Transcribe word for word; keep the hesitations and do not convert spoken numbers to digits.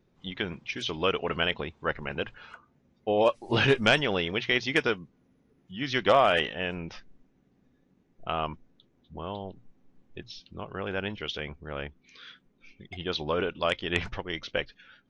you can choose to load it automatically, recommended, or load it manually, in which case you get to use your guy, and um, well, it's not really that interesting, really. You just load it like you'd probably expect